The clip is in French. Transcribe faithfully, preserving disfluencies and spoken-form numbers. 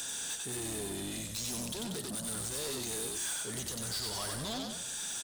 Guillaume deux, bah, de Manolweg, l'état-major allemand,